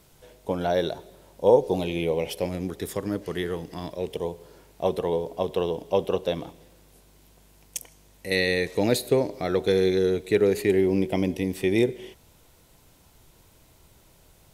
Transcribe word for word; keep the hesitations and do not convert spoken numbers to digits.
con la ELA, o con el glioblastoma multiforme, por ir a otro, a otro, a otro, a otro tema. Eh, con esto, a lo que quiero decir y únicamente incidir,